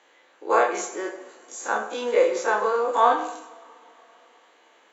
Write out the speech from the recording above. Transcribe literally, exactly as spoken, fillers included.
what is the something that you stumble on?